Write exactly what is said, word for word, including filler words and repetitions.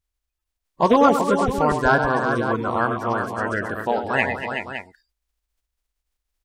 Although I've fully formed admirably when the arms are their default length,